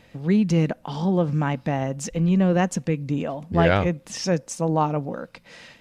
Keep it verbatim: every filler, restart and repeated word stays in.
redid all of my beds. And, you know, that's a big deal. Like yeah. it's, it's a lot of work.